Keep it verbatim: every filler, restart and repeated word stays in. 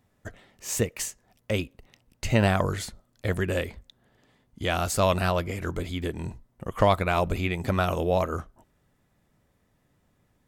six, eight, ten hours every day. Yeah, I saw an alligator, but he didn't, or crocodile, but he didn't come out of the water.